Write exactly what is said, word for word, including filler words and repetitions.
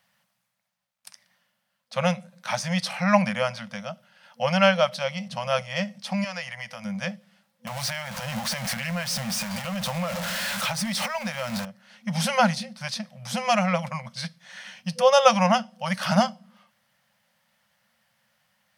저는 가슴이 철렁 내려앉을 때가 어느 날 갑자기 전화기에 청년의 이름이 떴는데 여보세요 했더니 목사님 드릴 말씀이 있어요. 이러면 정말 가슴이 철렁 내려앉아요. 이게 무슨 말이지? 도대체 무슨 말을 하려고 그러는 거지? 이 떠나려고 그러나? 어디 가나?